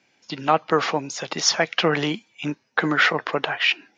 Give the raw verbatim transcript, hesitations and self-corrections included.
did not perform satisfactorily in commercial production.